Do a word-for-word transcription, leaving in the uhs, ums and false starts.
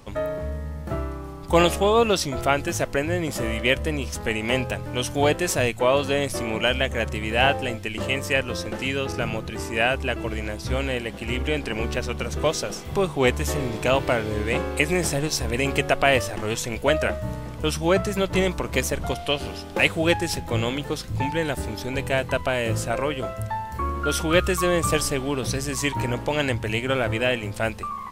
Con los juegos los infantes aprenden y se divierten y experimentan. Los juguetes adecuados deben estimular la creatividad, la inteligencia, los sentidos, la motricidad, la coordinación, el equilibrio, entre muchas otras cosas. ¿Qué tipo de juguete es el indicado para el bebé? Es necesario saber en qué etapa de desarrollo se encuentra. Los juguetes no tienen por qué ser costosos. Hay juguetes económicos que cumplen la función de cada etapa de desarrollo. Los juguetes deben ser seguros, es decir, que no pongan en peligro la vida del infante.